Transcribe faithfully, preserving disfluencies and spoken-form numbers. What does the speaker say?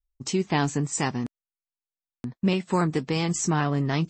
two thousand seven. May formed the band Smile in nineteen